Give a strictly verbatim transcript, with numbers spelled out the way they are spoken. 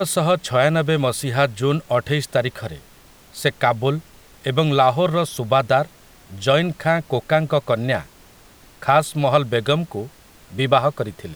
ଅଠରଶହ ଛୟାନବେ ମସିହା ଜୁନ୍ ଅଠେଇଶ ତାରିଖରେ ସେ କାବୁଲ୍ ଏବଂ ଲାହୋରର ସୁବାଦାର ଜୈନ୍ ଖାଁ କୋକାଙ୍କ କନ୍ୟା ଖାସ୍ ମହଲ୍ ବେଗମ୍‌ଙ୍କୁ ବିବାହ କରିଥିଲେ ।